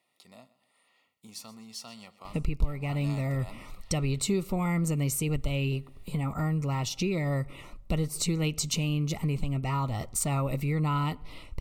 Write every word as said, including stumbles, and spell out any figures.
that people are getting their W two forms and they see what they, you know, earned last year, but it's too late to change anything about it. So if you're not